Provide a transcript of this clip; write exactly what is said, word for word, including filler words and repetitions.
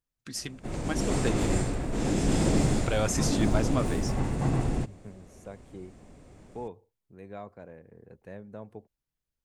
Se- Por mais que eu tenha pra eu assistir mais uma vez. Saquei. Pô, legal, cara. Até me dá um pouco